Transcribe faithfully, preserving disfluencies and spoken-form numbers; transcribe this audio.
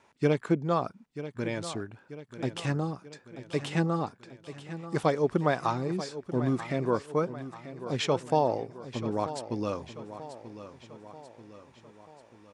Yet I could not, yet I but answered, I cannot, I cannot. If I open my eyes or move hand or foot, I shall fall on the rocks below.